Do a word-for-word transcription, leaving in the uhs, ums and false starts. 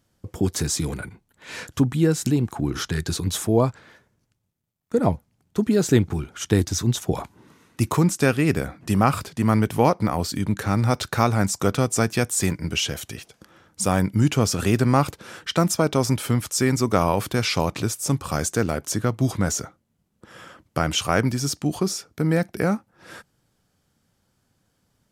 Prozessionen. Tobias Lehmkuhl stellt es uns vor. Genau, Tobias Lehmkuhl stellt es uns vor. Die Kunst der Rede, die Macht, die man mit Worten ausüben kann, hat Karl-Heinz Göttert seit Jahrzehnten beschäftigt. Sein Mythos Redemacht stand zweitausendfünfzehn sogar auf der Shortlist zum Preis der Leipziger Buchmesse. Beim Schreiben dieses Buches bemerkt er: